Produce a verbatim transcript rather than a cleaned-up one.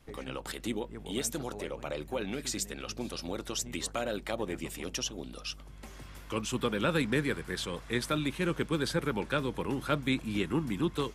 con el objetivo y este mortero, para el cual no existen los puntos muertos, dispara al cabo de dieciocho segundos. Con su tonelada y media de peso, es tan ligero que puede ser remolcado por un Humvee y en un minuto